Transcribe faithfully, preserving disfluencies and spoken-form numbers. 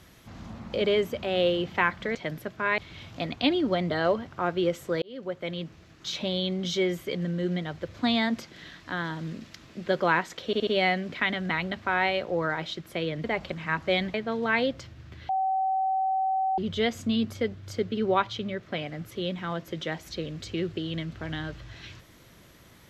It is a factor intensify in any window, obviously, with any changes in the movement of the plant. Um, the glass can kind of magnify, or I should say, and that can happen by the light. You just need to, to be watching your plant and seeing how it's adjusting to being in front of